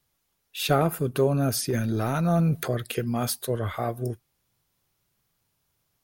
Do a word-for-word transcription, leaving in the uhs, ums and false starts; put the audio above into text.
Ŝafo donas sian lanon, por ke mastro havu.